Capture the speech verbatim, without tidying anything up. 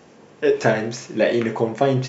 at times like in a confined